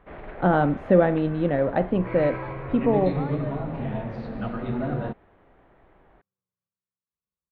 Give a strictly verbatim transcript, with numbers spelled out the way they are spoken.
Um, so, I mean, you know, I think that people...